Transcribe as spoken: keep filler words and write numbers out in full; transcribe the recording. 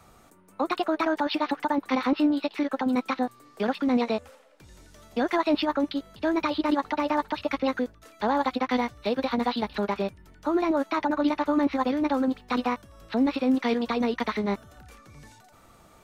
大竹幸太郎投手がソフトバンクから阪神に移籍することになったぞ。よろしくなんやで。陽川選手は今季、貴重な対左枠と代打枠として活躍。パワーはガチだから、西武で花が開きそうだぜ。ホームランを打った後のゴリラパフォーマンスはベルーナドームにぴったりだ。そんな自然に変えるみたいな言い方すな。